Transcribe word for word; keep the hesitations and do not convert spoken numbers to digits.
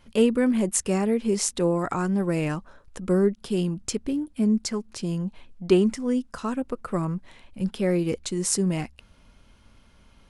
Abram had scattered his store on the rail. The bird came tipping and tilting, daintily caught up a crumb, and carried it to the sumac.